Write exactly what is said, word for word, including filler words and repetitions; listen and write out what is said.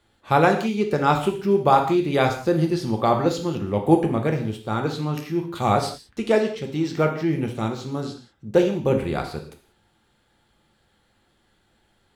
حالانٛکہِ یہِ تناسب چھُ باقی ریاستن ہٕنٛدِس مُقابلَس منٛز لۄکُٹ، مگر ہندوستانَس منٛز چھُ یہِ خاص تِکیازِ چھتیس گڑھ چھُ ہندوستانَس منٛز دٔیِم بٔڑ ریاست۔